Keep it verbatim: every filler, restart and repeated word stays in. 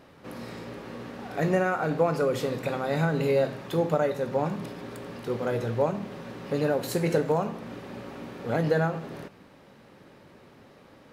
عندنا البونز اول شيء نتكلم عليها اللي هي تو بارايتال بون تو بارايتال بون عندنا اوكسيبيتال بون وعندنا